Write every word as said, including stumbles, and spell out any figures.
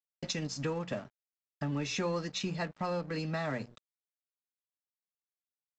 merchant's daughter and was sure that she had probably married.